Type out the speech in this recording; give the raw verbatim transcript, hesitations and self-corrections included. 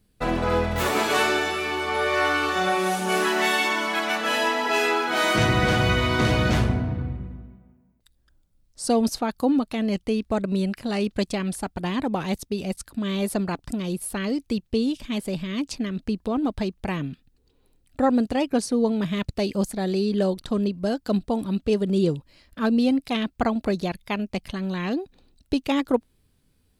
សូមស្វាគមន៍មកកាន់នេតិព័ត៌មានខ្លីប្រចាំសប្តាហ៍របស់ เอส บี เอส ខ្មែរសម្រាប់ថ្ងៃសៅរ៍ទីពីរខែសីហាឆ្នាំពីរពាន់ម្ភៃប្រាំរដ្ឋមន្ត្រីក្រសួងមហាផ្ទៃអូស្ត្រាលីលោក Tony Burke កំពុងអំពាវនាវឲ្យមានការប្រុងប្រយ័ត្នកាន់តែខ្លាំងឡើងពីការគ្រប់